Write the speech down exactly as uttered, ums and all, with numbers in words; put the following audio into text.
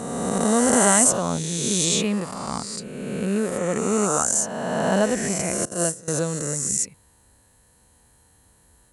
His own delinquency.